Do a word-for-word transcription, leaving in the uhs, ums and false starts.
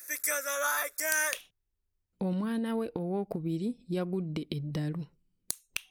Because I like it. Omwana we owookubiri yagudde eddalu.